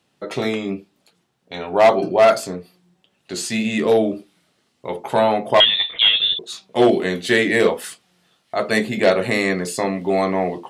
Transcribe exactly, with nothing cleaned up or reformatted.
Clean and Robert Watson, the C E O of Crown Quality. Oh, and J F. I think he got a hand in something going on with